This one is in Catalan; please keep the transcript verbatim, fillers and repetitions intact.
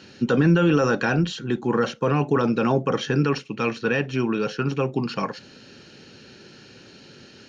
L'Ajuntament de Viladecans li correspon el quaranta-nou per cent dels totals drets i obligacions del Consorci.